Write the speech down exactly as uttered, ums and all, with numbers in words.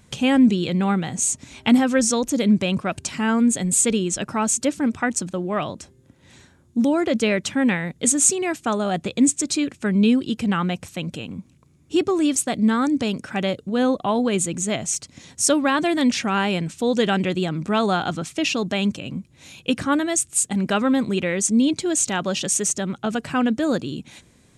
can be enormous and have resulted in bankrupt towns and cities across different parts of the world. Lord Adair Turner is a senior fellow at the Institute for New Economic Thinking. He believes that non-bank credit will always exist, so rather than try and fold it under the umbrella of official banking, economists and government leaders need to establish a system of accountability